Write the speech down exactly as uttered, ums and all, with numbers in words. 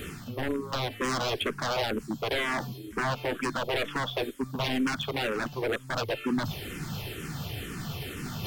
non per cercare altri, però dopo che dopo la forza di tutti i nazionali, anche della storia da prima